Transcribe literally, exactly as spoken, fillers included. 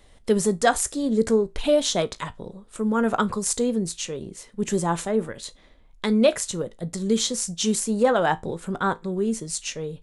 There was a dusky little pear-shaped apple from one of Uncle Stephen's trees, which was our favourite, and next to it a delicious juicy yellow apple from Aunt Louisa's tree.